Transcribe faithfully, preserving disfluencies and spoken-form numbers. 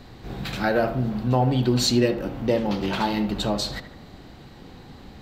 I don't, normally don't see that them on the high-end guitars.